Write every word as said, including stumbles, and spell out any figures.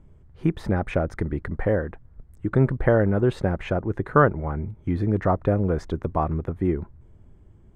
Heap snapshots can be compared. You can compare another snapshot with the current one using the drop-down list at the bottom of the view.